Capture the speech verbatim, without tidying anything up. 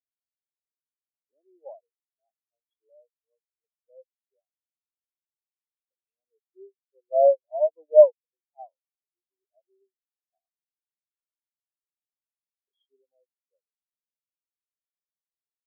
Many waters do not quench love, nor can its floods drown it. A man refused for love all the wealth of his house, but he will be utterly lost. The Shulamite Brothers.